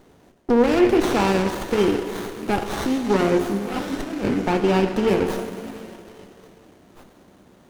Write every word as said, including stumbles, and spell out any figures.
Lancashire states that she was won by the ideas